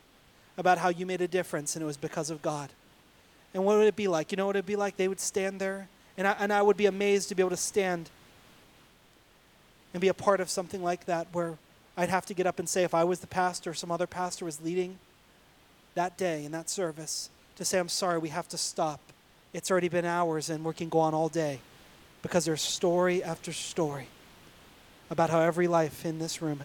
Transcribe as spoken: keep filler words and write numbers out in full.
about how you made a difference and it was because of God. And what would it be like? You know what it would be like? They would stand there, and I, and I would be amazed to be able to stand and be a part of something like that, where I'd have to get up and say, if I was the pastor or some other pastor was leading that day in that service, to say, I'm sorry, we have to stop. It's already been hours and we can go on all day, because there's story after story about how every life in this room